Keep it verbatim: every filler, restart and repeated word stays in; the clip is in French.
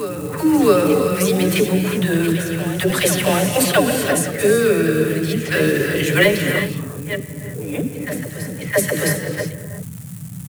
Vous, euh, vous y mettez beaucoup de, de pression inconsciente parce que euh, vous dites euh, je veux la vie. Et ça, ça doit, et ça, ça doit,